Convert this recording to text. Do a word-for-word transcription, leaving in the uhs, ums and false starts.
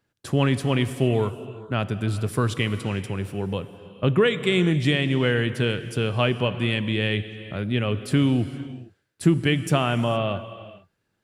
twenty twenty-four, not that this is the first game of twenty twenty-four, but a great game in January to to hype up the N B A. Uh, you know, two two big time uh,